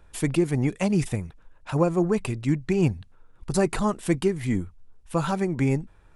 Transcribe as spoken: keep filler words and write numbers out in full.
forgiven you anything, however wicked you'd been. But I can't forgive you for having been